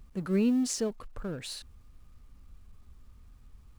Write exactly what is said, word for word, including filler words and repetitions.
The green silk purse.